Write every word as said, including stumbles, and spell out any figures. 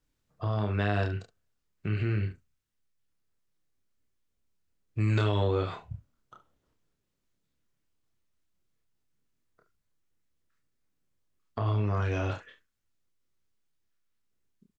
Oh man. Hmm. No. Oh my God.